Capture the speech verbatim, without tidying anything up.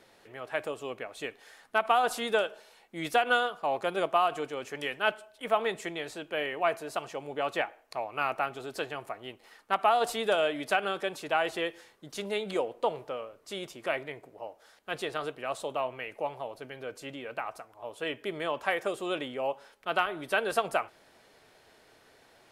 也没有太特殊的表现。那八二七的宇瞻呢，好、哦、跟这个八二九九的群联，那一方面群联是被外资上修目标价，哦，那当然就是正向反应。那八二七的宇瞻呢，跟其他一些今天有动的记忆体概念股，哦，那基本上是比较受到美光哦这边的激励的大涨，哦，所以并没有太特殊的理由。那当然宇瞻的上涨。